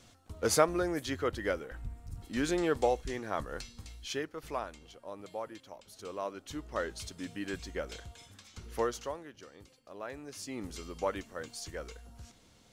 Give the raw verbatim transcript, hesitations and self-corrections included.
Assembling the G-Code together. Using your ball peen hammer, shape a flange on the body tops to allow the two parts to be beaded together. For a stronger joint, align the seams of the body parts together.